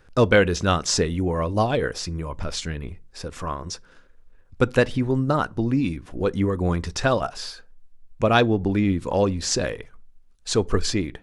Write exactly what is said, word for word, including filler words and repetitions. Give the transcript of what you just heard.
"Albert does not say you are a liar, Signor Pastrini," said Franz, "but that he will not believe what you are going to tell us. But I will believe all you say. So proceed."